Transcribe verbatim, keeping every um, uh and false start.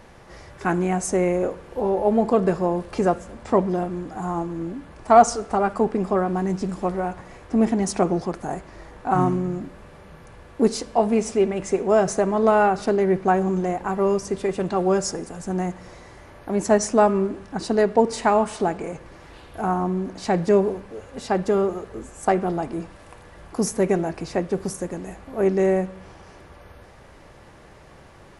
খানি আছে অমুকর দেখো কি জাত প্রবলেম তারা তারা কোপিং করা ম্যানেজিং করা তুমি এখানে স্ট্রাগল করতে হয় which obviously makes it worse আমলা আসলে রিপ্লাই হলে আরো সিচুয়েশনটা ওয়ার্স হয়ে যায় মানে আমি চাইছিলাম আসলে বহুত সাহস লাগে সাহায্য সাহায্য চাইবার লাগি খুঁজতে গেলে আর কি সাহায্য খুঁজতে গেলে ওইলে